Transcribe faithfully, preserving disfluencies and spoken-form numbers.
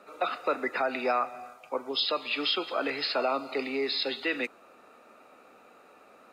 तख्त पर बिठा लिया और वो सब यूसुफ अलैहिस्सलाम के लिए सजदे में